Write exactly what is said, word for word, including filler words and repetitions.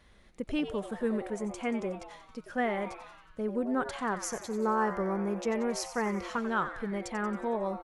The people for whom it was intended declared they would not have such a libel on their generous friend hung up in their town hall.